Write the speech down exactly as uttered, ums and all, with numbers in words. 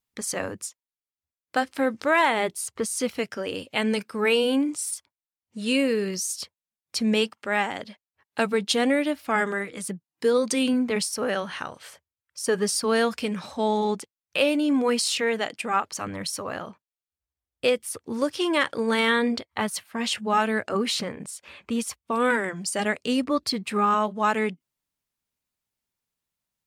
episodes. But for bread specifically, and the grains used to make bread, a regenerative farmer is building their soil health so the soil can hold any moisture that drops on their soil. It's looking at land as freshwater oceans, these farms that are able to draw water